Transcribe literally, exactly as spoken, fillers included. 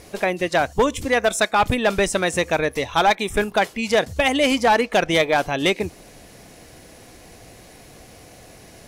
का इंतजार भोजपुरी दर्शक काफी लंबे समय से कर रहे थे। हालांकि फिल्म का टीजर पहले ही जारी कर दिया गया था, लेकिन